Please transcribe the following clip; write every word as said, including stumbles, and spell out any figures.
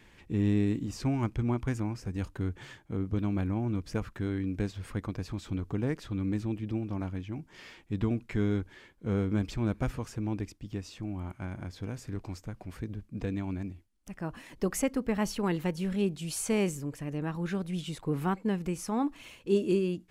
et ils sont un peu moins présents. C'est-à-dire que, euh, bon an, mal an, on observe qu'une baisse de fréquentation sur nos collègues, sur nos maisons du don dans la région. Et donc, euh, euh, même si on n'a pas forcément d'explication à, à, à cela, c'est le constat qu'on fait de, d'année en année. D'accord. Donc, cette opération, elle va durer du seize, donc ça démarre aujourd'hui, jusqu'au vingt-neuf décembre. Et, et